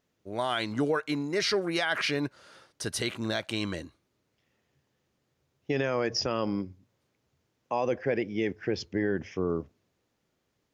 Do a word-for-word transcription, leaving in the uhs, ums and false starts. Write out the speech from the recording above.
line. Your initial reaction to taking that game in? You know, it's um all the credit you gave Chris Beard for